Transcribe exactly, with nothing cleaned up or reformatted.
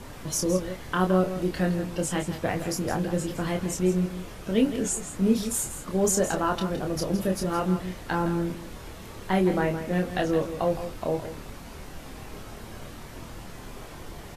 ach so, aber wir können das halt nicht beeinflussen, wie andere sich verhalten. Deswegen bringt es nichts, große Erwartungen an unser Umfeld zu haben, ähm, allgemein, ne? Also auch, auch